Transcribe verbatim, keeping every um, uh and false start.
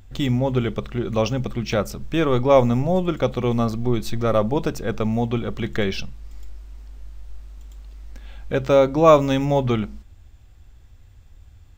Какие модули подклю... должны подключаться? Первый главный модуль, который у нас будет всегда работать, это модуль Application. Это главный модуль